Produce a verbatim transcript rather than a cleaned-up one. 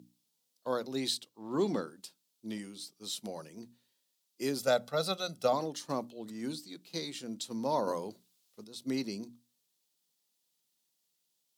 or at least rumored news this morning, is that President Donald Trump will use the occasion tomorrow for this meeting